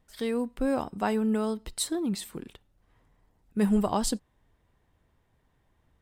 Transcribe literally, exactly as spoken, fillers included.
Skrive bøger var jo noget betydningsfuldt. Men hun var også